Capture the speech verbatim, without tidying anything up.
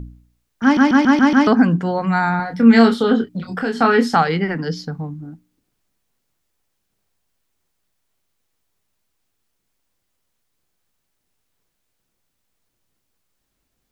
啊啊啊啊！有很多吗？就没有说游客稍微少一点的时候吗？